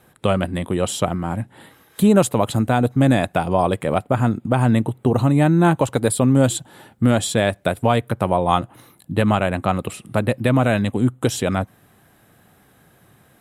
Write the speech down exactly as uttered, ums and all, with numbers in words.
toimet niin kuin jossain määrin. Kiinnostavaksihan tämä nyt menee tämä vaalikevät. Vähän, vähän niin kuin turhan jännää, koska tässä on myös, myös se, että vaikka tavallaan demareiden kannatus, tai de, demareiden niin kuin ykkössiä näyttää